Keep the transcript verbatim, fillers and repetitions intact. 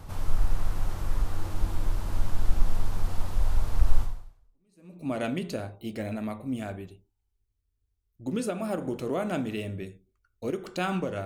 Kumara mita igana na makumi abiri. Gumizamu aha ruguuto rwa Namirembe orikutambura